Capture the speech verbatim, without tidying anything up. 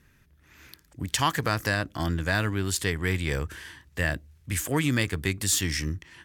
We talk about that on Nevada Real Estate Radio, that before you make a big decision,